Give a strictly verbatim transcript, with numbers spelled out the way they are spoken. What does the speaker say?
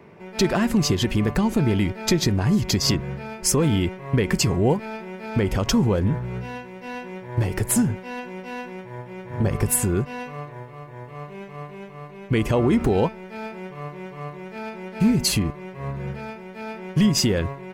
这个 iPhone 显示屏的高分辨率真是难以置信，所以每个酒窝、每条皱纹、每个字、每个词、每条微博、乐曲、历险